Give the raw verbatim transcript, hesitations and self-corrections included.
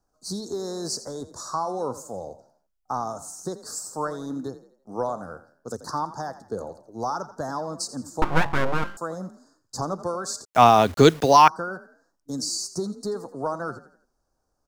He is a powerful, uh, thick-framed runner with a compact build, a lot of balance and football frame, ton of burst, uh, good blocker, instinctive runner.